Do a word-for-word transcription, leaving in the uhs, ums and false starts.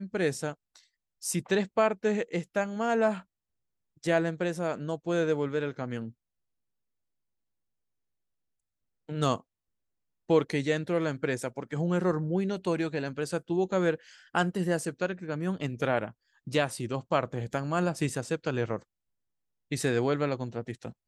empresa, si tres partes están malas, ya la empresa no puede devolver el camión. No, porque ya entró a la empresa, porque es un error muy notorio que la empresa tuvo que haber antes de aceptar que el camión entrara. Ya si dos partes están malas, sí se acepta el error y se devuelve a la contratista.